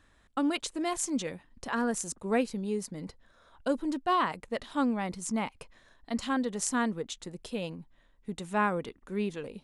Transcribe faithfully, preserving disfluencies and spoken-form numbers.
on which the messenger, to Alice's great amusement, opened a bag that hung round his neck and handed a sandwich to the king, who devoured it greedily.